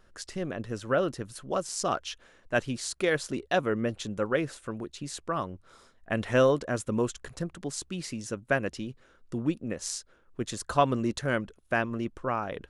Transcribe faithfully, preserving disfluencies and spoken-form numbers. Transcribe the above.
him and his relatives was such that he scarcely ever mentioned the race from which he sprung, and held as the most contemptible species of vanity the weakness which is commonly termed family pride.